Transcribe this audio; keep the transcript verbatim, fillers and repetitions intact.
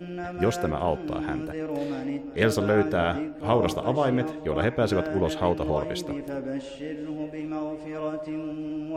jos tämä auttaa häntä. Elsa löytää haudasta avaimet, joilla he pääsevät ulos hautaholvista.